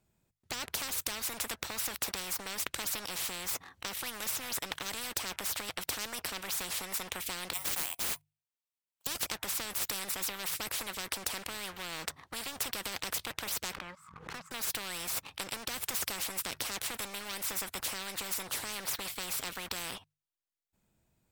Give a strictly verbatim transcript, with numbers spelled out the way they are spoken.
Bobcast delves into the pulse of today's most pressing issues, offering listeners an audio tapestry of timely conversations and profound insights. Each episode stands as a reflection of our contemporary world, weaving together expert perspectives, personal stories, and in-depth discussions that capture the nuances of the challenges and triumphs we face every day.